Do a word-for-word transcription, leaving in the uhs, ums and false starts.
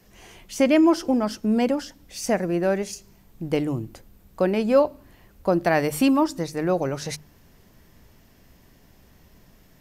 Seremos unos meros servidores de Lund. Con ello contradecimos, desde luego, los